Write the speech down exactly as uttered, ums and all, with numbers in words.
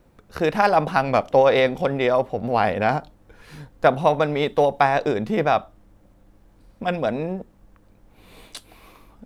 คือถ้าลำพังแบบตัวเองคนเดียวผมไหวนะแต่พอมันมีตัวแปรอื่นที่แบบมันเหมือน